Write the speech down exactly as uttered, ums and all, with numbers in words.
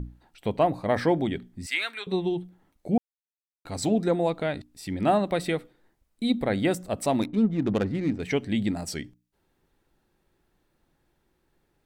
что там хорошо будет. Землю дадут, кур, козу для молока, семена на посев и проезд от самой Индии до Бразилии за счет Лиги наций.